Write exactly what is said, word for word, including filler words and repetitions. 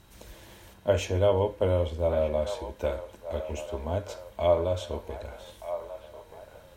Això era bo per als de la ciutat, acostumats a les òperes.